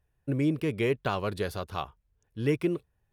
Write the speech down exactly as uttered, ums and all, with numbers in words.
مین کے get tower جیسا تھا، لیکن